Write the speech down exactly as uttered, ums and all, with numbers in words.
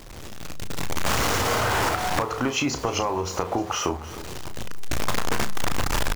Подключись, пожалуйста, к уксу.